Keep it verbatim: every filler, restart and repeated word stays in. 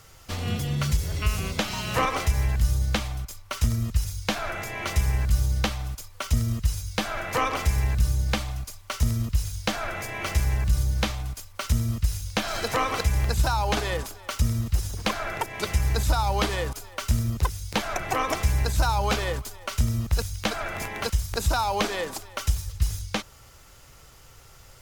That's how it is. That's how it is. That's how it is. That's how it is.